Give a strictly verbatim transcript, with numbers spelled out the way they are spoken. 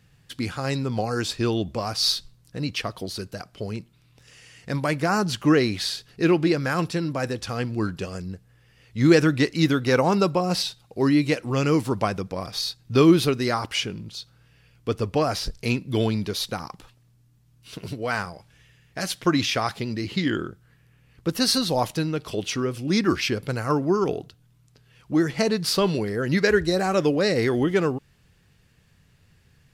behind the Mars Hill bus, and he chuckles at that point. And by God's grace, it'll be a mountain by the time we're done. You either get either get on the bus or you get run over by the bus. Those are the options. But the bus ain't going to stop. Wow, that's pretty shocking to hear. But this is often the culture of leadership in our world. We're headed somewhere, and you better get out of the way or we're going to